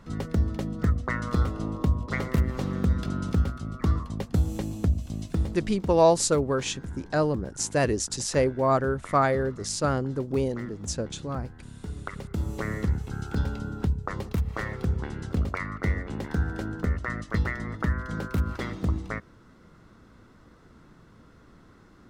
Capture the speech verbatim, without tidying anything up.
The people also worshiped the elements, that is to say, water, fire, the sun, the wind, and such like.